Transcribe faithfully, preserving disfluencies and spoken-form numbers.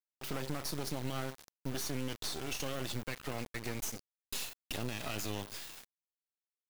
Vielleicht magst du das nochmal ein bisschen mit äh, steuerlichem Background ergänzen. Gerne, also